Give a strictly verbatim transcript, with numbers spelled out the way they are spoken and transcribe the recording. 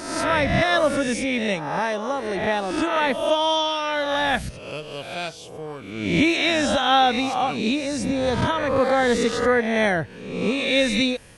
My panel for this evening, my lovely panel, to my far left. The fast forward. He is uh, the uh, he is the comic book artist extraordinaire. He is the